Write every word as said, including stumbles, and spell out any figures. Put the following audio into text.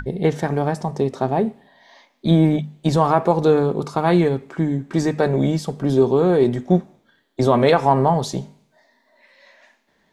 et, et faire le reste en télétravail, ils, ils ont un rapport de- au travail euh, plus, plus épanoui, ils sont plus heureux et du coup, ils ont un meilleur rendement aussi.